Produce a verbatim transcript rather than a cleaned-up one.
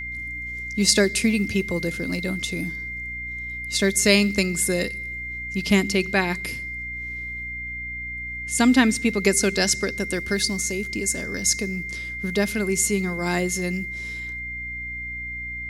you start treating people differently, don't you? You start saying things that you can't take back. Sometimes people get so desperate that their personal safety is at risk, and we're definitely seeing a rise in